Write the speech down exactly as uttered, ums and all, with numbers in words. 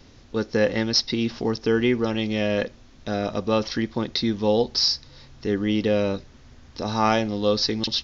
with the M S P four thirty running at uh, above three point two volts. They read uh, the high and the low signal